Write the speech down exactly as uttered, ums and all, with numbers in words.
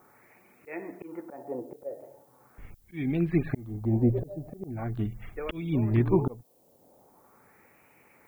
then independent Tibet. 유명세 생긴 인제 토시트리 나기 또이 내도가